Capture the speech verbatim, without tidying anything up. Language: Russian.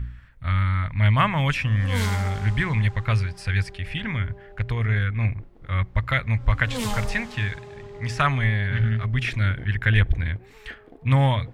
Моя мама очень любила мне показывать советские фильмы, которые, ну, по, ну, по качеству картинки не самые mm-hmm. обычно великолепные. Но